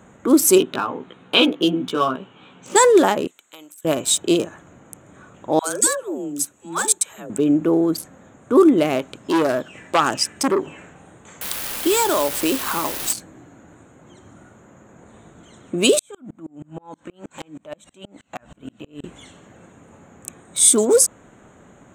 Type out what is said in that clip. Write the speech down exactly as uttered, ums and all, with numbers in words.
to sit out and enjoy sunlight and fresh air. All the rooms must have windows to let air pass through. Care of a house. We should do mopping and dusting every day. Shoes